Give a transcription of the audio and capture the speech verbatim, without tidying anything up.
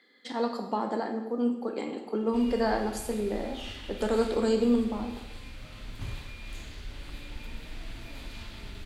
مش علاقة ببعض، لأ نكون كل يعني كلّهم كده نفس ال الدرجات قريبين من بعض.